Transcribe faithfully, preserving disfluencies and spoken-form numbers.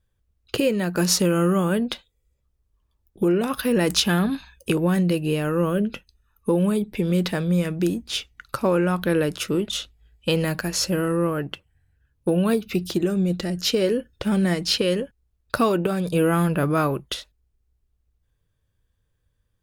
Ki i Nakasero road wulokke lacam i Wandegia road ungwec pi mita mia abic ka wulokke lacuc i Nakasero road ungwec pi kilomita acel taun acel ka udonyo i roundabout.